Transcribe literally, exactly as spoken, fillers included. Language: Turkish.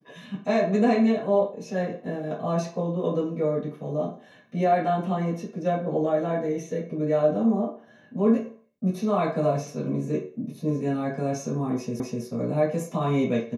Evet, bir de, hani, o şey, eee, aşık olduğu adamı gördük falan. Bir yerden Tanya çıkacak ve olaylar değişecek gibi geldi ama bu arada bütün arkadaşlarım, izle bütün izleyen arkadaşlarım aynı şeyi şeyi söyledi. Herkes Tanya'yı bekle